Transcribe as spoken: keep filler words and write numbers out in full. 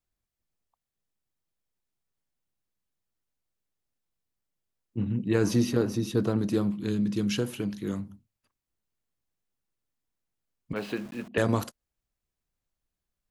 Mhm. Ja, sie ist ja, sie ist ja dann mit ihrem, äh, mit ihrem Chef fremdgegangen. Weißt du, Er macht,